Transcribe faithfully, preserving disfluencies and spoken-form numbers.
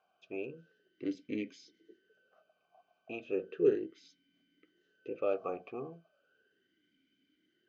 me is x equal to two x divided by two